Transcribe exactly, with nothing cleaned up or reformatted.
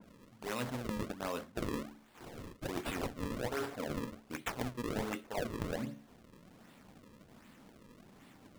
The only thing we need to know is the root, which is water home. We come to only plug one.